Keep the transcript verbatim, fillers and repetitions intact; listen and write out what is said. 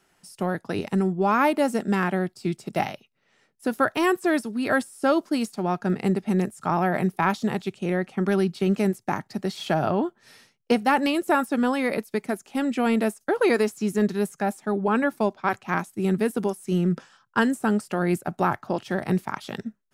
historically, and why does it matter to today? So for answers, we are so pleased to welcome independent scholar and fashion educator Kimberly Jenkins back to the show. If that name sounds familiar, it's because Kim joined us earlier this season to discuss her wonderful podcast, The Invisible Seam, Unsung Stories of Black Culture and Fashion.